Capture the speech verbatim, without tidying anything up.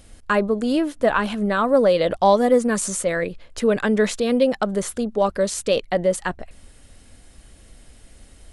I believe that I have now related all that is necessary to an understanding of the sleepwalker's state at this epoch.